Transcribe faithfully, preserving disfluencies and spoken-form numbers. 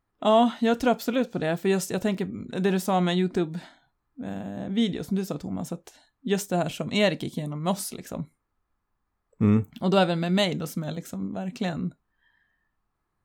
Ja, jag tror absolut på det. För just, jag tänker det du sa med YouTube-videos som du sa, Thomas, att just det här som Erik gick igenom med oss liksom. Mm. Och då även med mig då, som är liksom verkligen